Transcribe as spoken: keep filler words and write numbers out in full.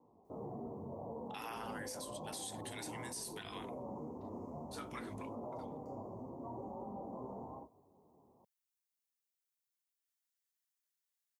Ah, esas sus- las suscripciones a mí me desesperaban. O sea, por ejemplo,